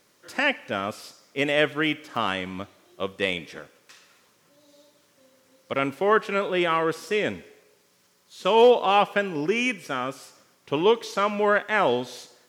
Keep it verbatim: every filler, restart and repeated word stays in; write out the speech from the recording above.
protect us in every time of danger. But unfortunately, our sin so often leads us to look somewhere else